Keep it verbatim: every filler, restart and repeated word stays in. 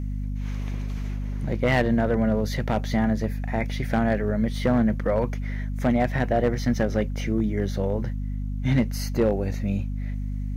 Like, I had another one of those hip-hop Santas. I actually found at a rummage sale and it broke. Funny, I've had that ever since I was like two years old, and it's still with me.